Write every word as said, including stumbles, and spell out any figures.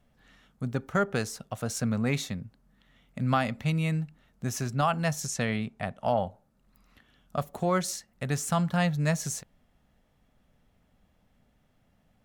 with the purpose of assimilation. In my opinion, this is not necessary at all. Of course, it is sometimes necessary.